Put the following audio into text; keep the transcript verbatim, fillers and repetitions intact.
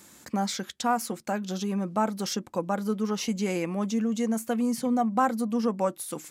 naszych czasów, tak, że żyjemy bardzo szybko, bardzo dużo się dzieje, młodzi ludzie nastawieni są na bardzo dużo bodźców.